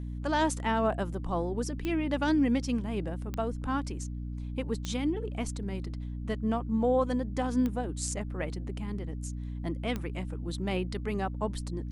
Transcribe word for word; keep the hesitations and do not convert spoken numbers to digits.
The last hour of the poll was a period of unremitting labour for both parties. It was generally estimated that not more than a dozen votes separated the candidates, and every effort was made to bring up obstinate